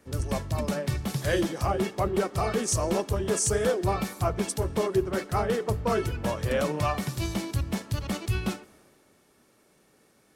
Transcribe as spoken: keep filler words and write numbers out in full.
Гей, гай, пам'ятай, сало то є сила, а від спорту відвикай, бо то й могила.